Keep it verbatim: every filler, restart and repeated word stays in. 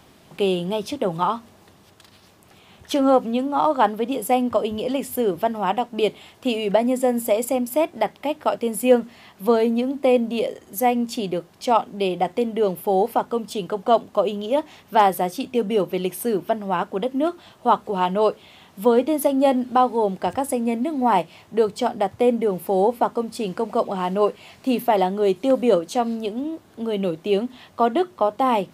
kề ngay trước đầu ngõ. Trường hợp những ngõ gắn với địa danh có ý nghĩa lịch sử, văn hóa đặc biệt thì Ủy ban Nhân dân sẽ xem xét đặt cách gọi tên riêng. Với những tên địa danh chỉ được chọn để đặt tên đường, phố và công trình công cộng có ý nghĩa và giá trị tiêu biểu về lịch sử, văn hóa của đất nước hoặc của Hà Nội. Với tên danh nhân, bao gồm cả các danh nhân nước ngoài, được chọn đặt tên đường phố và công trình công cộng ở Hà Nội thì phải là người tiêu biểu trong những người nổi tiếng, có đức, có tài,